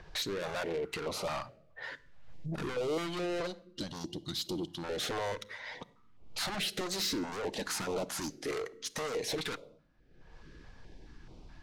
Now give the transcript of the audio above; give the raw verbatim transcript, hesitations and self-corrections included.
そうはなるけどさ、あの営業だったりとかしてると、そのその人自身にお客さんがついてきて、その人が